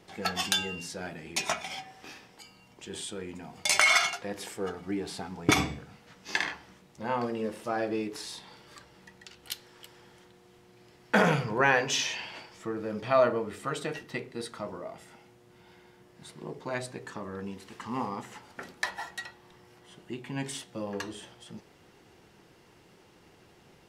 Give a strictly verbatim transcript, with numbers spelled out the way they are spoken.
going to be inside of here. Just so you know. That's for reassembling later. Now we need a five eighths wrench for the impeller, but we first have to take this cover off. This little plastic cover needs to come off so we can expose some.